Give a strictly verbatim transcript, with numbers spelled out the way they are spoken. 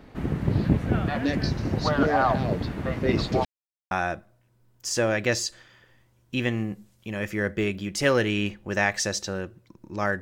Next, square out, face to. Uh, so I guess even, you know, if you're a big utility with access to large